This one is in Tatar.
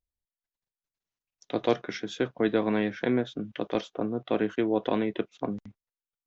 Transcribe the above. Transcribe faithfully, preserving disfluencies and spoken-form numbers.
Татар кешесе кайда гына яшәмәсен, Татарстанны тарихи ватаны итеп саный.